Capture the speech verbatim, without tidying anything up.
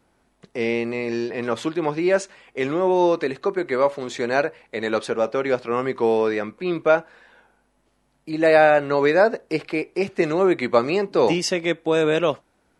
en, el, en los últimos días el nuevo telescopio que va a funcionar en el Observatorio Astronómico de Ampimpa. Y la novedad es que este nuevo equipamiento... dice que puede ver los